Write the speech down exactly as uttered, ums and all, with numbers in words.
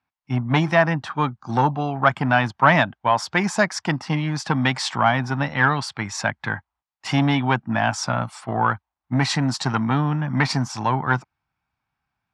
He made that into a global recognized brand, while SpaceX continues to make strides in the aerospace sector, teaming with NASA for missions to the moon, missions to low Earth